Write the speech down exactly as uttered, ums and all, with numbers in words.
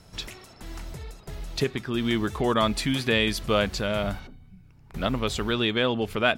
Typically we record on Tuesdays, but uh, none of us are really available for that